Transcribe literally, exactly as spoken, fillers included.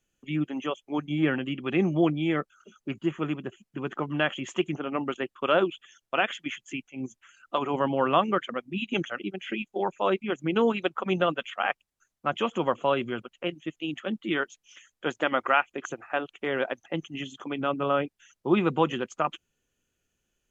reviewed in just one year, and indeed within one year we've difficulty with the, with the government actually sticking to the numbers they put out, but actually we should see things out over more longer term, a medium term, even three, four, five years. We know even coming down the track, not just over five years, but ten, fifteen, twenty years, there's demographics and healthcare and pension issues coming down the line, but we have a budget that stops